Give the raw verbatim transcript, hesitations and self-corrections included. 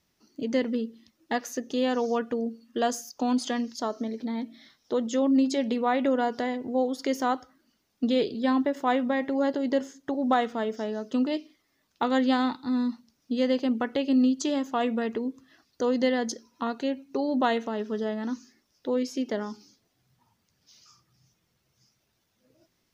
इधर भी x square over two plus constant साथ में लिखना है। तो जो नीचे डिवाइड हो रहा है वो उसके साथ ये यहाँ पे फाइव बाई टू है तो इधर टू बाई फाइव आएगा, क्योंकि अगर यहाँ ये देखें बट्टे के नीचे है फाइव बाई टू तो इधर आज आके टू बाई फाइव हो जाएगा ना। तो इसी तरह